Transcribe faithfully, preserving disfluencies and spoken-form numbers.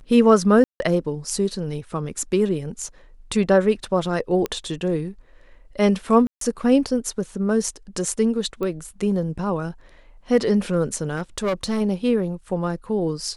He was most able, certainly from experience, to direct what I ought to do, and from his acquaintance with the most distinguished Whigs then in power, had influence enough to obtain a hearing for my cause.